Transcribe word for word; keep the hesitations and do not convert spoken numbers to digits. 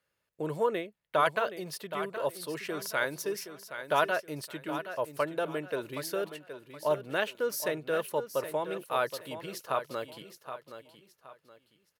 उन्होंने Tata institute of social sciences, Tata institute of fundamental research और national centre for performing arts की भी स्थापना की।